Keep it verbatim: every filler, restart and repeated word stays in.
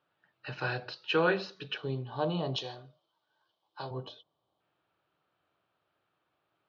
If I had the choice between honey and jam, I would